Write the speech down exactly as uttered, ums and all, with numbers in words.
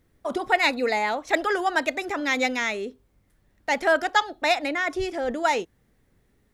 ทุกแผนกอยู่แล้วฉันก็รู้ว่ามาร์เก็ตติ้งทำงานยังไงแต่เธอก็ต้องเป๊ะในหน้าที่เธอด้วย